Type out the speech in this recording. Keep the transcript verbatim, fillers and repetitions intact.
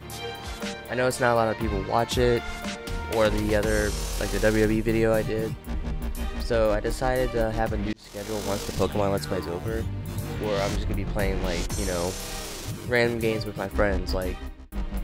I know it's not a lot of people watch it, or the other, like the W W E video I did. So I decided to have a new schedule once the Pokemon Let's Play is over, where I'm just gonna be playing like, you know, random games with my friends, like